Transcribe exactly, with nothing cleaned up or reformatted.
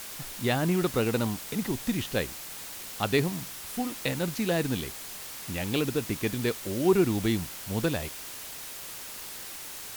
യാനിയുടെ പ്രകടനം എനിക്ക് ഒത്തിരി ഇഷ്ടായി. അദ്ദേഹം ഫുൾ എനർജിയിലായിരുന്നില്ലേ, ഞങ്ങളെടുത്ത ടിക്കറ്റിന്റെ ഓരോ രൂപയും മുതലായി.